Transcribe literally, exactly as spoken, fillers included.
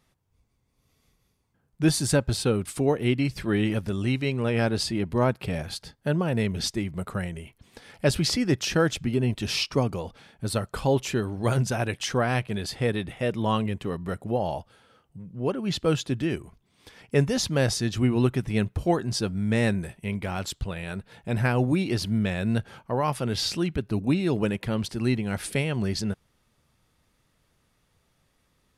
This is episode four eighty-three of the Leaving Laodicea broadcast, and my name is Steve McCraney. As we see the church beginning to struggle as our culture runs out of track and is headed headlong into a brick wall, what are we supposed to do? In this message, we will look at the importance of men in God's plan and how we as men are often asleep at the wheel when it comes to leading our families in